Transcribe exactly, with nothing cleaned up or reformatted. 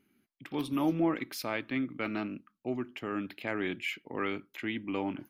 It was no more exciting than an overturned carriage or a tree blown